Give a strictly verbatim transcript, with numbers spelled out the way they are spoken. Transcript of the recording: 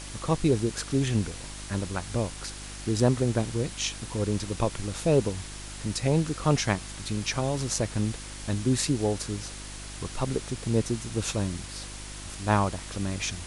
a copy of the Exclusion Bill and a black box, resembling that which, according to the popular fable, contained the contract between Charles the Second and Lucy Walters, were publicly committed to the flames, with loud acclamation.